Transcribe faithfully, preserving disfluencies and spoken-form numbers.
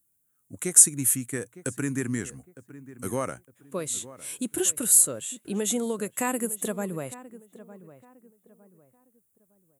O que é que significa aprender mesmo? Agora? Pois. E para os professores, imagine logo a carga de trabalho extra.